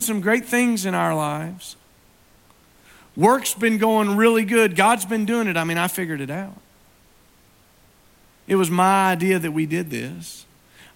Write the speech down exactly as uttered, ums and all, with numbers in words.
some great things in our lives. Work's been going really good. God's been doing it. I mean, I figured it out. It was my idea that we did this.